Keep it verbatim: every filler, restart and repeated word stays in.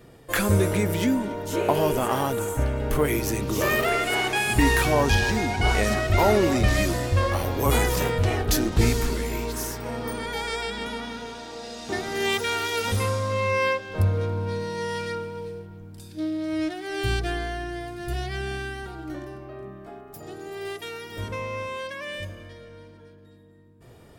come to give you all the honor, praise, and glory, because you and only you are worthy to be praised.